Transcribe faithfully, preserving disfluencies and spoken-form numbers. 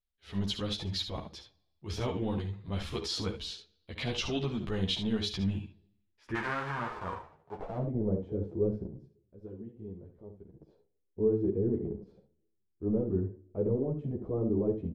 from its resting spot. Without warning, my foot slips. I catch hold of the branch nearest to me. Stabilizing myself. The pounding in my chest lessens as I regain my confidence. Or is it arrogance? Remember, I don't want you to climb the lychee